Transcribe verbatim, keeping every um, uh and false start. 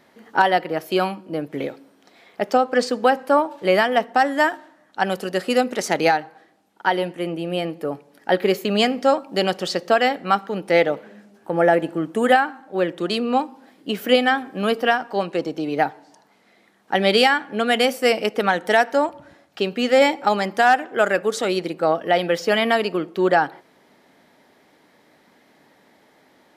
a la creación de empleo. Estos presupuestos le dan la espalda a nuestro tejido empresarial, al emprendimiento, al crecimiento de nuestros sectores más punteros, como la agricultura o el turismo, y frena nuestra competitividad. Almería no merece este maltrato que impide aumentar los recursos hídricos, la inversión en agricultura,